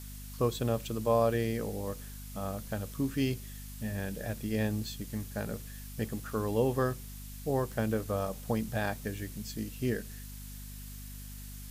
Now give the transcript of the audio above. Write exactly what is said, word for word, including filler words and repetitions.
close enough to the body or uh, kind of poofy, and at the ends you can kind of make them curl over or kind of uh, point back, as you can see here.